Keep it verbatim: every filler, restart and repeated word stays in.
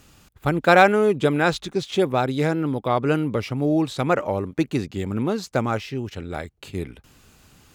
فنکارانہٕ gymnastics چھےٚ واریٛاہَن مُقابلَن بشموٗل summer Olympics گیمَن منٛز تماشہٕ وٕچھن لایق کھیل۔